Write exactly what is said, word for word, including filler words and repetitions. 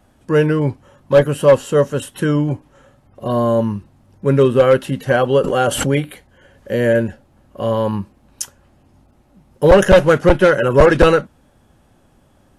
brand new Microsoft Surface two um, Windows R T tablet last week, and um, I want to connect my printer, and I've already done it.